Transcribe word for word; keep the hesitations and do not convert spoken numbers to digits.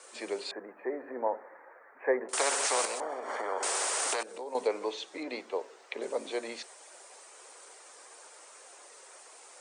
del sedicesimo c'è il terzo annunzio del dono dello Spirito che l'Evangelista